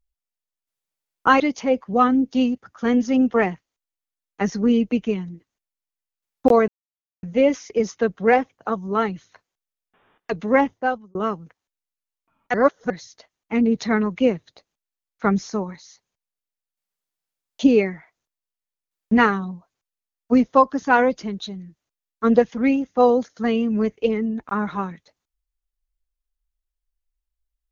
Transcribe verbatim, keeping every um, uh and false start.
Ida, take one deep cleansing breath as we begin. For this is the breath of life, the breath of love, our first and eternal gift from Source. Here, now, we focus our attention on the threefold flame within our heart.